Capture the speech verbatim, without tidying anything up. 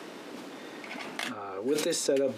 Uh, with this setup,